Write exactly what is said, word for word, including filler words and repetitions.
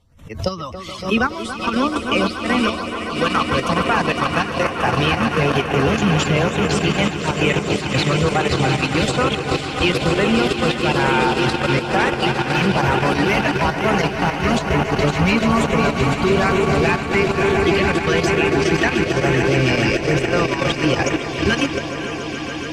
Todo. Y vamos con un estreno. Bueno, aprovechamos para recordarte también que, oye, que los museos siguen abiertos, que son lugares maravillosos y estupendos pues para desconectar y también para volver a conectarnos con nosotros mismos, con la cultura, con el arte, y que nos podéis seguir visitando durante estos días. Lo dice